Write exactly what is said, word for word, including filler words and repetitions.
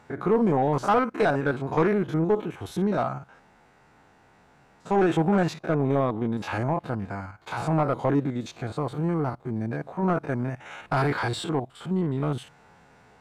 그럼요. 싸울 게 아니라 좀 거리를 두는 것도 좋습니다. 서울에 조그만 식당 운영하고 있는 자영업자입니다. 좌석마다 거리두기 지켜서 손님을 받고 있는데 코로나 때문에 날이 갈수록 손님 인원